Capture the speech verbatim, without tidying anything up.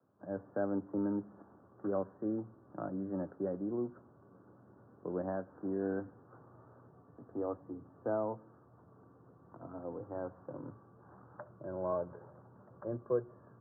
S seven Siemens P L C uh, using a P I D loop. What we have here, the P L C itself. Uh, we have some analog inputs.